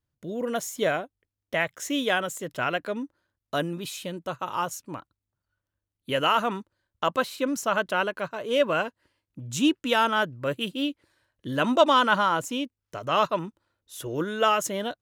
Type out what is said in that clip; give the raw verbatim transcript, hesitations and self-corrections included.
पूर्णस्य ट्याक्सीयानस्य चालकम् अन्विष्यन्तः आस्म, यदाहम् अपश्यं सः चालकः एव जीप् यानात् बहिः लम्बमानः आसीत् तदाहं सोल्लासेन